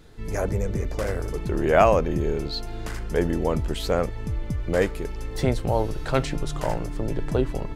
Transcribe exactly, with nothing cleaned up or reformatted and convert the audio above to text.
You gotta be an N B A player. But the reality is, maybe one percent make it. Teams from all over the country was calling for me to play for them.